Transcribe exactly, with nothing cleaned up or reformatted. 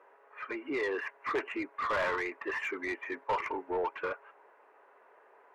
For years, Pretty Prairie distributed bottled water